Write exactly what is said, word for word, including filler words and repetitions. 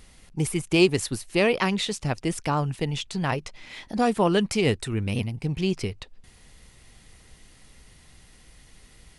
Missus Davis was very anxious to have this gown finished tonight, and I volunteered to remain and complete it.